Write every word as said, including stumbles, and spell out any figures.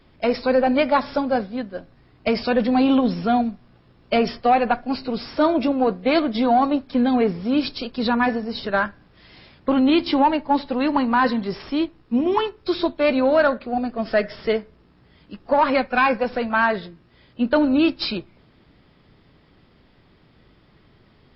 É a história da negação da vida. É a história de uma ilusão. É a história da construção de um modelo de homem que não existe e que jamais existirá. Para o Nietzsche, o homem construiu uma imagem de si muito superior ao que o homem consegue ser. E corre atrás dessa imagem. Então Nietzsche